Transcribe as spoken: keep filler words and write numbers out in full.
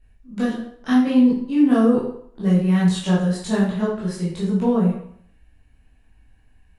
But, I mean, you know, Lady Anstruthers turned helplessly to the boy.